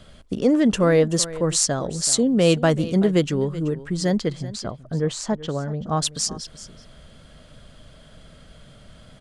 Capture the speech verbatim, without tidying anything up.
The inventory of this poor cell was soon made by the individual who had presented himself under such alarming auspices.